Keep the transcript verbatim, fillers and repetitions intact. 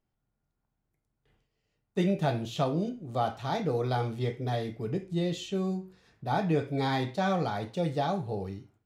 Tinh thần sống và thái độ làm việc này của Đức Giêsu đã được Ngài trao lại cho giáo hội.